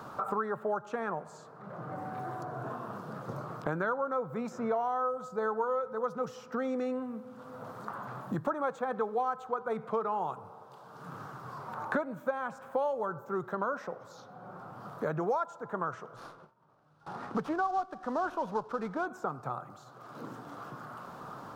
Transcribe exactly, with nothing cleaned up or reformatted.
three or four channels. And there were no V C Rs, there were there was no streaming. You pretty much had to watch what they put on. Couldn't fast forward through commercials. You had to watch the commercials. But you know what? The commercials were pretty good sometimes.